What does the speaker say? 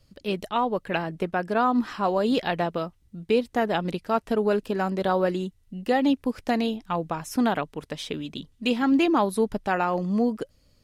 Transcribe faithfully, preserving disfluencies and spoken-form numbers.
ادعا وکړه د بګرام هوایی اډه به بیرته د امریکا تر ولکې لاندې راولي. ګڼې پوښتنې او بحثونه راپورته شوي دي. د همدې موضوع په تړاو موږ